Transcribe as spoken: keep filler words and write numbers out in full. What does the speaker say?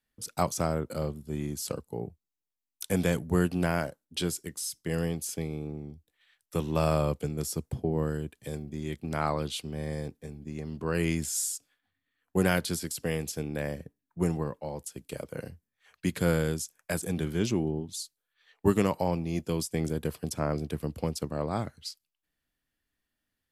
outside of the circle, and that we're not just experiencing the love and the support and the acknowledgement and the embrace. We're not just experiencing that when we're all together, because as individuals, we're going to all need those things at different times and different points of our lives.